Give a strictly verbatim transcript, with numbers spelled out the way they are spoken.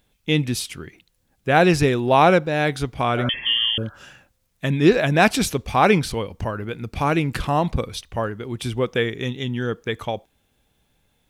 industry. That is a lot of bags of potting soil. And th- and that's just the potting soil part of it and the potting compost part of it, which is what they in, in Europe they call